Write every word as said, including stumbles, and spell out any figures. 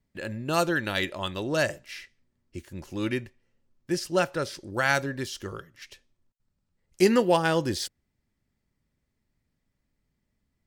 Another night on the ledge. He concluded, this left us rather discouraged. In the Wild is